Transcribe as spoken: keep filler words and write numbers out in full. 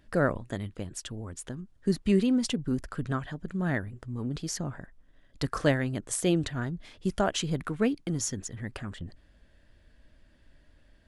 girl then advanced towards them, whose beauty Mister Booth could not help admiring the moment he saw her, declaring at the same time he thought she had great innocence in her countenance.